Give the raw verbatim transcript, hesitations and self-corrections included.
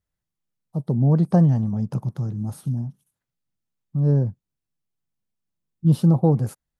あと、モーリタニアにも行ったことありますね。ええ、西の方です。